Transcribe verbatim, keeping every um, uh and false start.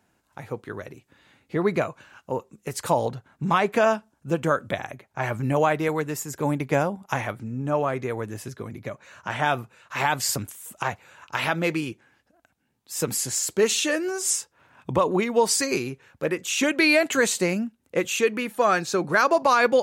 I hope you're ready. Here we go. Oh, it's called Micah the Dirtbag. I have no idea where this is going to go. I have no idea where this is going to go. I have, I have some, I, I have maybe some suspicions, but we will see. But it should be interesting. It should be fun. So grab a Bible,